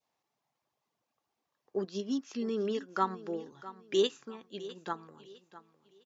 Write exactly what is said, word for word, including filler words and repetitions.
Удивительный мир Гамбола. Песня «Иду домой».